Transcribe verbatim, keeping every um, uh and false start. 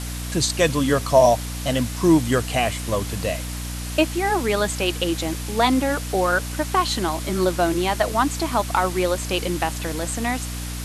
to schedule your call and improve your cash flow today. If you're a real estate agent, lender, or professional in Livonia that wants to help our real estate investor listeners,